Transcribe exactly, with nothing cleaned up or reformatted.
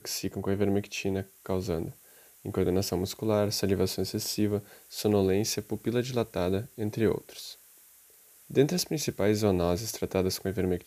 intoxicam com a ivermectina, causando incoordenação muscular, salivação excessiva, sonolência, pupila dilatada, entre outros. Dentre as principais zoonoses tratadas com a ivermectina,